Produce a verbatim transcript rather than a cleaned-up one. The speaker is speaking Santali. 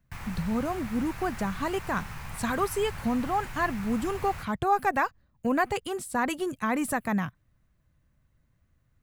ᱫᱷᱚᱨᱚᱢ ᱜᱩᱨᱩ ᱠᱚ ᱡᱟᱦᱟᱸ ᱞᱮᱠᱟ ᱥᱟᱬᱮᱥᱤᱭᱟᱹ ᱠᱷᱚᱸᱫᱽᱨᱚᱱ ᱟᱨ ᱵᱩᱡᱩᱱ ᱠᱚ ᱠᱷᱟᱴᱚ ᱟᱠᱟᱫᱟ ᱚᱱᱟᱛᱮ ᱤᱧ ᱥᱟᱹᱨᱤᱜᱤᱧ ᱟᱹᱲᱤᱥ ᱟᱠᱟᱱᱟ ᱾